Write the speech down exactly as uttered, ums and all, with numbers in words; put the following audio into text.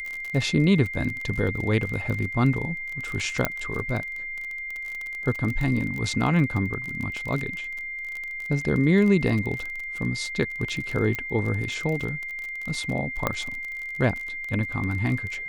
as she need have been to bear the weight of the heavy bundle which was strapped to her back. Her companion was not encumbered with much luggage, as there merely dangled from a stick which he carried over his shoulder a small parcel, wrapped in a common handkerchief.